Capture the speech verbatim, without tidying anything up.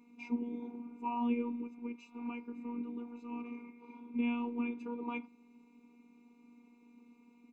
Control the volume with which the microphone delivers audio. Now, when I turn the mic